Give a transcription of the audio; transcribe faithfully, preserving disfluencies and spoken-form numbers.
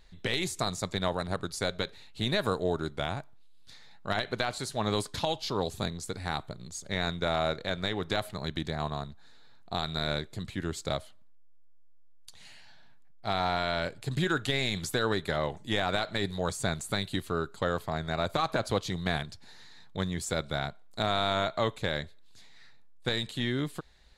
based on something L. Ron Hubbard said, but he never ordered that, right? But that's just one of those cultural things that happens, and uh, and they would definitely be down on on uh, computer stuff. Uh, computer games, there we go. Yeah, that made more sense. Thank you for clarifying that. I thought that's what you meant when you said that. Uh, okay. Thank you for...